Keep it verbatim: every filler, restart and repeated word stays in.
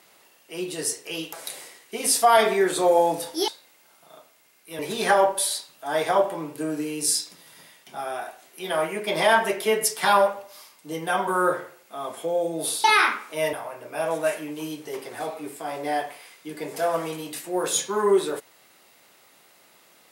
ages eight. He's five years old, yeah. uh, and he helps, I help him do these. Uh, you know, you can have the kids count the number of holes yeah. and, you know, and the metal that you need. They can help you find that. You can tell them you need four screws or